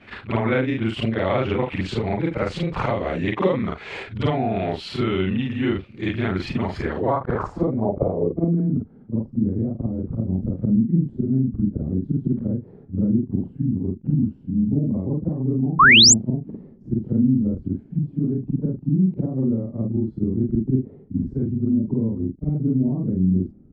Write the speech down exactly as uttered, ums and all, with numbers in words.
dans l'allée de son garage alors qu'il se rendait à son travail. Et comme dans ce milieu, eh bien, le silence est roi, personne n'en parle, pas même lorsqu'il réapparaîtra dans sa famille une semaine plus tard. Et ce secret va les poursuivre tous. Une bombe à retardement pour les enfants. Cette famille va se fissurer petit à petit. Karl a beau se répéter, il s'agit de mon corps et pas de moi, ben il ne